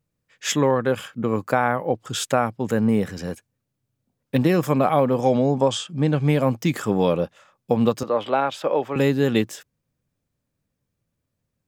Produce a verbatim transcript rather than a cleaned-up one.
slordig door elkaar opgestapeld en neergezet. Een deel van de oude rommel was min of meer antiek geworden, omdat het als laatste overleden lid